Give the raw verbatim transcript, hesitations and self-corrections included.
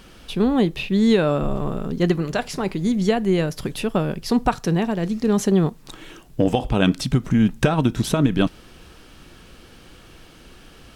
Et puis, il euh, y a des volontaires qui sont accueillis via des euh, structures euh, qui sont partenaires à la Ligue de l'enseignement. On va en reparler un petit peu plus tard de tout ça, mais bien